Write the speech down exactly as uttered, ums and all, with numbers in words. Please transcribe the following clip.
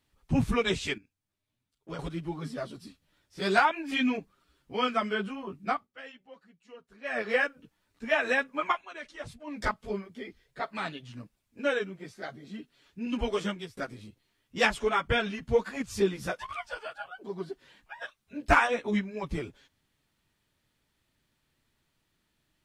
pour flot de chaîne. Ouais, côté hypocrisie a sorti. C'est là, me dit nous, on a me dit, n'a pas hypocrite très raide, très laide. Mais maintenant, qui est-ce qu'on cap cap manage nous? Nous avons une stratégie, nous pouvons jamais une stratégie. Il y a ce qu'on appelle l'hypocrite, c'est ça. Oui, monter.